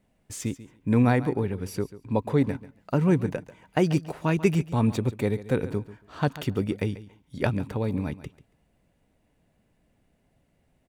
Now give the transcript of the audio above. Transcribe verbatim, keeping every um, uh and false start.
ꯁꯤ ꯅꯨꯡꯉꯥꯏꯕ ꯑꯣꯏꯔꯕꯁꯨ, ꯃꯈꯣꯏꯅ ꯑꯔꯣꯏꯕꯗ ꯑꯩꯒꯤ ꯈ꯭ꯋꯥꯏꯗꯒꯤ ꯄꯥꯝꯖꯕ ꯀꯦꯔꯦꯛꯇꯔ ꯑꯗꯨ ꯍꯥꯠꯈꯤꯕꯒꯤ ꯑꯩ ꯌꯥꯝꯅ ꯊꯋꯥꯏ ꯅꯨꯡꯉꯥꯏꯇꯦ꯫